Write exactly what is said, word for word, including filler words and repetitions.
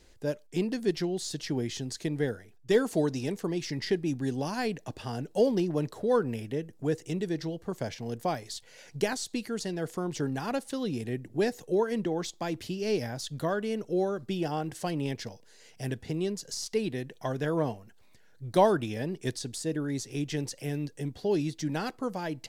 that individual situations can vary. Therefore, the information should be relied upon only when coordinated with individual professional advice. Guest speakers and their firms are not affiliated with or endorsed by P A S, Guardian, or Beyond Financial, and opinions stated are their own. Guardian, its subsidiaries, agents, and employees do not provide